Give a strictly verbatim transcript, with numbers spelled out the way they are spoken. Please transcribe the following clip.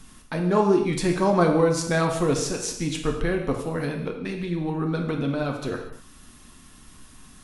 I know that you take all my words now for a set speech prepared beforehand, but maybe you will remember them after.